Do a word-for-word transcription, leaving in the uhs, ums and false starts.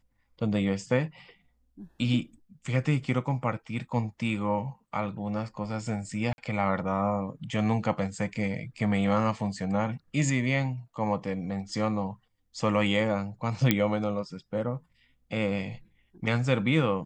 donde yo esté. Ujú. Y fíjate que quiero compartir contigo algunas cosas sencillas que la verdad yo nunca pensé que, que me iban a funcionar. Y si bien, como te menciono, solo llegan cuando yo menos los espero, eh, me han servido.